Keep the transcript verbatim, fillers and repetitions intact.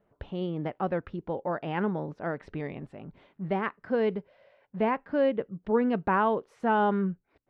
pain that other people or animals are experiencing. That could that could bring about some